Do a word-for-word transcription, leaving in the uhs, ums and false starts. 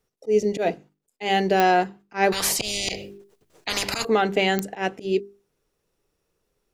please enjoy. And uh, I will see any Pokemon fans at the